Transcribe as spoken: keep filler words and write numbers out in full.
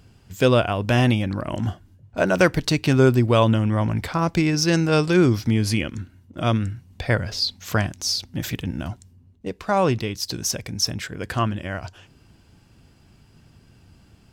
Villa Albani in Rome. Another particularly well-known Roman copy is in the Louvre Museum, um, Paris, France, if you didn't know. It probably dates to the second century of the Common Era.